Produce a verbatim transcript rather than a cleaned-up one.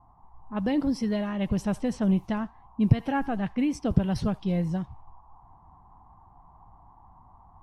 A ben considerare questa stessa unità impetrata da Cristo per la sua Chiesa.